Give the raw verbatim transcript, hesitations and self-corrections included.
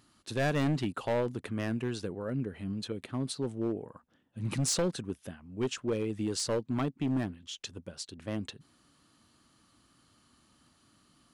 To that end he called the commanders that were under him to a council of war, and consulted with them which way the assault might be managed to the best advantage.